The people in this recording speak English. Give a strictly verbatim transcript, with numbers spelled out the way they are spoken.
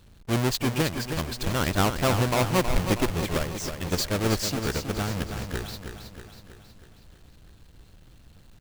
When Mister Jenks comes tonight, I'll tell him I'll help him to get his rights and discover the secret of the Diamond Makers.